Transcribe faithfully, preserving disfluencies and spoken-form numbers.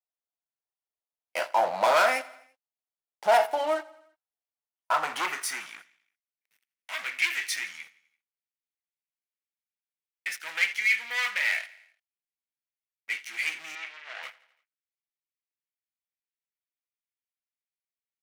And on my platform, I'm going to give it to you. I'm going to give it to you. It's going to make you even more mad. Make you hate me even more.